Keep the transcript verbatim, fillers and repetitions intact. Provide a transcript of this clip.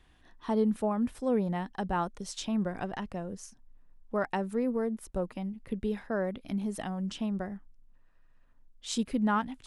had informed Florina about this chamber of echoes, where every word spoken could be heard in his own chamber. She could not have